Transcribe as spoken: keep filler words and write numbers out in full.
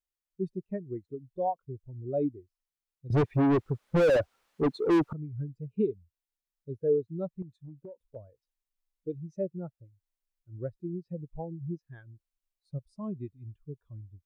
Mister Kenwigs looked darkly upon the ladies, as if he would prefer its all coming home to him, as there was nothing to be got by it. But he said nothing, and resting his head upon his hand, subsided into a kind of